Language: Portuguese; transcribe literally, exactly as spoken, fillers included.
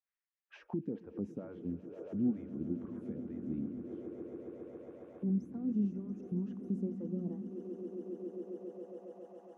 Escuta esta passagem do livro do profeta Isaías. Não são jejuns como os que fizeis agora.